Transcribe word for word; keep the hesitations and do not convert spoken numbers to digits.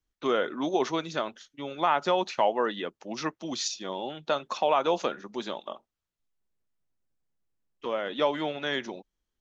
对，如果说你想用辣椒调味儿也不是不行，但靠辣椒粉是不行的。对，要用那种